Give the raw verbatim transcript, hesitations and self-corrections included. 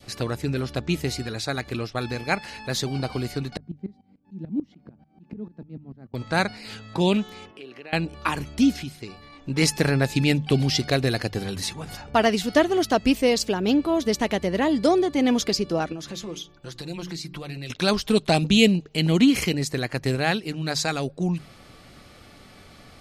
restauración de los tapices y de la sala que los va a albergar, la segunda colección de tapices, y la música. Y creo que también vamos a contar con el gran artífice de este renacimiento musical de la Catedral de Sigüenza. Para disfrutar de los tapices flamencos de esta catedral, ¿dónde tenemos que situarnos, Jesús? Nos tenemos que situar en el claustro, también en orígenes de la catedral, en una sala oculta